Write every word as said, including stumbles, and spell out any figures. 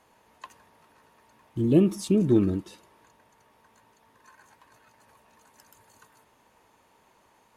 Llant ttnuddument.